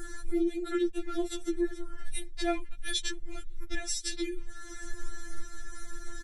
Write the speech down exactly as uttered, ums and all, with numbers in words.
Rolling through the mouth of the river, running down the best you want the best to do.